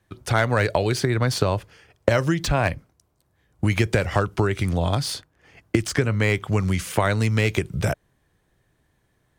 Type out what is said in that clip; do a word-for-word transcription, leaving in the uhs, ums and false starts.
time where I always say to myself, every time we get that heartbreaking loss, it's going to make, when we finally make it, that